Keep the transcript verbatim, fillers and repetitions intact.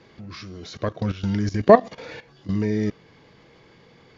je sais pas quand je ne les ai pas, mais